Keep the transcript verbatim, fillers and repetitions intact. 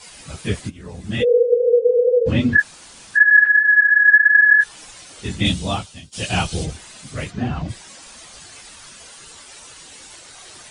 a fifty-year-old man. Wing. His name's locked into Apple right now.